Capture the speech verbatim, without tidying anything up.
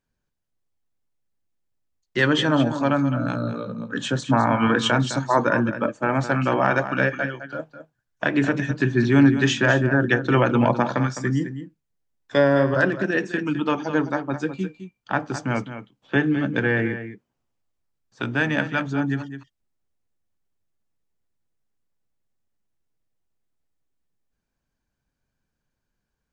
يا باشا انا مؤخرا آه، ما بقتش اسمع، ما بقتش عندي صحة اقعد اقلب بقى. فانا مثلا لو قاعد اكل اي حاجه وبتاع، اجي فاتح التلفزيون الدش العادي ده، رجعت له بعد ما قطع خمس سنين. فبقلب كده لقيت فيلم البيضة والحجر بتاع احمد زكي، قعدت سمعته. فيلم رايق. صدقني افلام زمان دي.